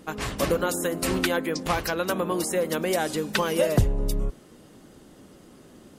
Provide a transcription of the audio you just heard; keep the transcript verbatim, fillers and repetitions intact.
Odona sent you near dream park, and I'm a mouse saying, I may have dream, yeah.